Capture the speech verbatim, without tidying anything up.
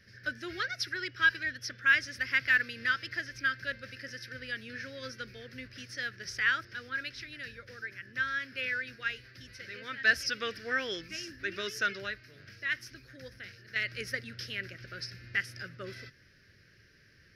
The one that's really popular that surprises the heck out of me, not because it's not good, but because it's really unusual, is the Bold New Pizza of the South. I want to make sure you know you're ordering a non-dairy white pizza. They want best of both worlds. They, really, they both sound delightful. That's the cool thing, that is that you can get the best, best of both